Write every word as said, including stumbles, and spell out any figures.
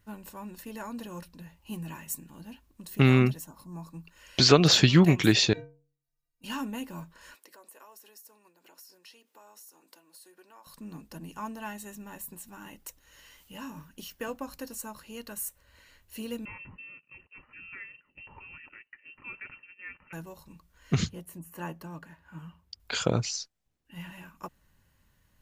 an, an viele andere Orte hinreisen, oder? Und viele mm. andere Sachen machen. Besonders für Jugendliche. Ja, mega. Die ganze Ausrüstung und dann brauchst du so einen Skipass und dann musst du übernachten und dann die Anreise ist meistens weit. Ja, ich beobachte das auch hier, dass viele zwei Wochen, jetzt sind es drei Tage. Ja. Krass. Ja, ja.